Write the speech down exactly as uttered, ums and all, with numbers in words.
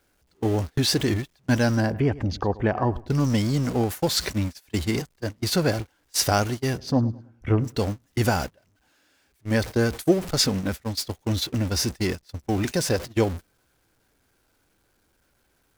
Och hur ser det ut med den vetenskapliga autonomin och forskningsfriheten i såväl Sverige som runt om i världen? Vi möter två personer från Stockholms universitet som på olika sätt jobbar